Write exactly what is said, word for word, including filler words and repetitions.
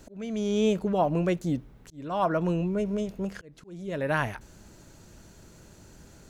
กูไม่มีกูบอกมึงไปกี่กี่รอบแล้วมึงไม่ไม่ไม่เคยช่วยเหี้ยอะไรได้อะ